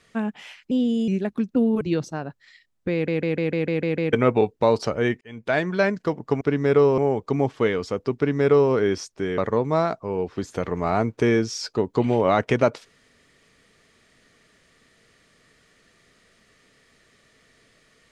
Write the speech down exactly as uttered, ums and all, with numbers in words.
y la cultura diosada. De nuevo, pausa. Eh, En timeline, ¿cómo, cómo primero, cómo, cómo fue? O sea, ¿tú primero este, a Roma o fuiste a Roma antes? Co- ¿Cómo, a qué edad?